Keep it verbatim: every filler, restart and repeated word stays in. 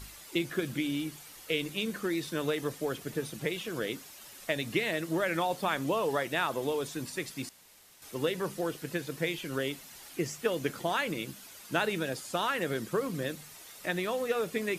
It could be an increase in the labor force participation rate. And again, we're at an all-time low right now, the lowest since sixty. The labor force participation rate is still declining, not even a sign of improvement. And the only other thing they